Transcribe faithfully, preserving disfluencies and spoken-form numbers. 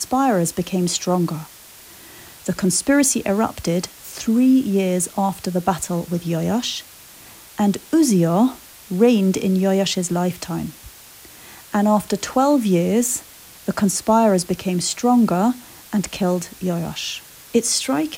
conspirators became stronger. The conspiracy erupted three years after the battle with Joash, and Uzziah reigned in Joash's lifetime. And after twelve years, the conspirators became stronger and killed Joash. It's striking